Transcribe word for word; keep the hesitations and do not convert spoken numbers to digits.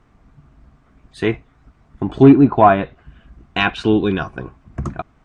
See? Completely quiet. Absolutely nothing.